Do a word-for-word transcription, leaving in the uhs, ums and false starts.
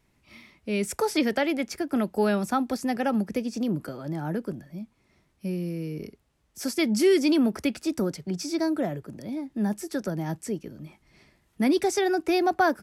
えー、少し二人で近くの公園を散歩しながら目的地に向かうわね。歩くんだね。えー、そしてじゅうじに目的地到着。いちじかんくらい歩くんだね。夏ちょっとね、暑いけどね。何かしらのテーマパーク